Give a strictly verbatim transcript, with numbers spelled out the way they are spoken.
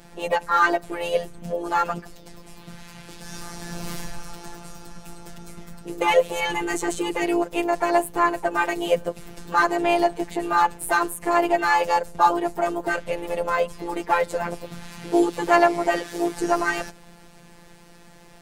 ഇത് ആലപ്പുഴയിൽ മൂന്നാം അംഗം. ഡൽഹിയിൽ നിന്ന് ശശി തരൂർ ഇന്ന് തലസ്ഥാനത്ത് മടങ്ങിയെത്തും. മതമേലധ്യക്ഷന്മാർ, സാംസ്കാരിക നായകർ, പൗരപ്രമുഖർ എന്നിവരുമായി കൂടിക്കാഴ്ച നടത്തും. ബൂത്ത് തലം മുതൽ ഊർജിതമായ